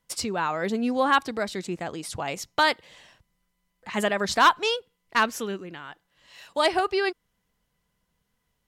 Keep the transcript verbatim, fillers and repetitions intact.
two hours, and you will have to brush your teeth at least twice. But has that ever stopped me? Absolutely not. Well, I hope you enjoyed